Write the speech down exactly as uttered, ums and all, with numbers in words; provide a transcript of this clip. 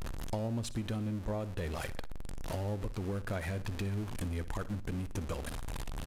All must be done in broad daylight, all but the work I had to do in the apartment beneath the building.